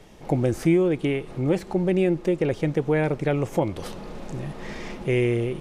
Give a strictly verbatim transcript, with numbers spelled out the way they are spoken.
convencido de que no es conveniente que la gente pueda retirar los fondos. Eh,